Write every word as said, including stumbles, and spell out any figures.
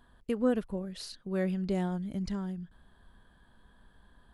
It would, of course, wear him down in time.